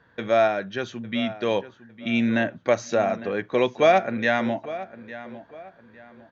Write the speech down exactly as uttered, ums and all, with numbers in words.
aveva già subito in passato. Eccolo qua, andiamo